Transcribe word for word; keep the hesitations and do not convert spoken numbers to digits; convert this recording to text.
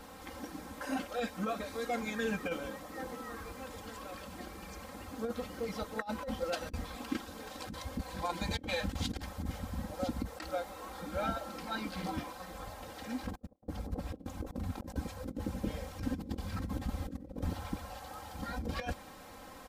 Eh, dua kayak kowe kan ngene lho. Kowe kok iso kuanting berarti. Kuantingnya kayak ora ora mayu gimana?